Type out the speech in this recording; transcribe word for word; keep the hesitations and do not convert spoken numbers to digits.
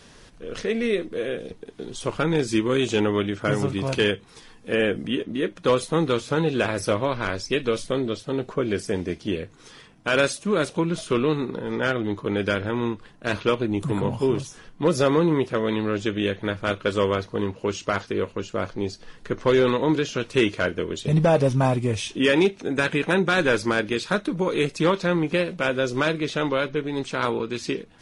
خیلی سخن زیبایی جناب عالی فرمودید که یه داستان داستان لحظه ها هست، یه داستان داستان کل زندگیه. ارسطو از قول سولون نقل میکنه در همون اخلاق نیکوماخوس، ما زمانی میتوانیم راجع به یک نفر قضاوت کنیم خوشبخته یا خوشبخت نیست که پایان عمرش را طی کرده باشه، یعنی بعد از مرگش، یعنی دقیقاً بعد از مرگش. حتی با احتیاط هم میگه بعد از مرگش هم باید ببینیم چه حوادثی